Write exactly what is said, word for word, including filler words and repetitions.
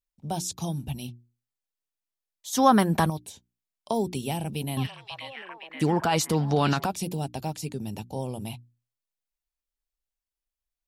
Bus Company. Suomentanut Outi Järvinen. Järvinen. Julkaistu vuonna kaksituhattakaksikymmentäkolme.